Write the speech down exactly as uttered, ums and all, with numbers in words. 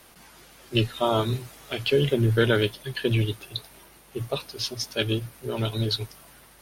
Les Graham accueillent la nouvelle avec incrédulité et partent s'installer dans leur maison.